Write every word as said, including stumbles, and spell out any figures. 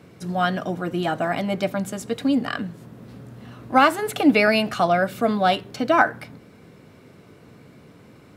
one over the other and the differences between them. Rosins can vary in color from light to dark.